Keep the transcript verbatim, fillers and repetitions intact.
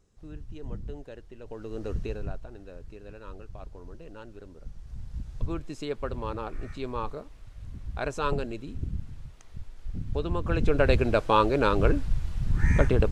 அபிவிருத்தியை மட்டும் கருத்தில் கொள்ளுகின்ற ஒரு தேர்தலாக தான் இந்த தேர்தலை நாங்கள் பார்க்கணும் என்று நான் விரும்புகிறேன். அபிவிருத்தி செய்யப்படுமானால் நிச்சயமாக அரசாங்க நிதி பொதுமக்களை சென்றடைகின்ற பாங்கை நாங்கள் கட்டிட